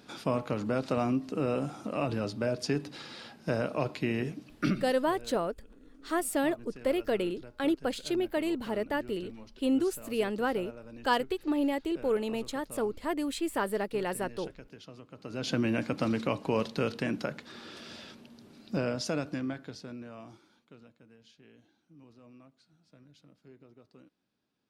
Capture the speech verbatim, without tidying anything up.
Farkas Bertalant alias Bercit, aki करवा चौथ हा सण उत्तरेकडील आणि पश्चिमेकडील भारतातील हिंदू स्त्रियांद्वारे कार्तिक महिन्यातील पौर्णिमेच्या चौथ्या दिवशी साजरा केला जातो. Szeretném megköszönni a közlekedési múzeumnak, személyesen a főigazgató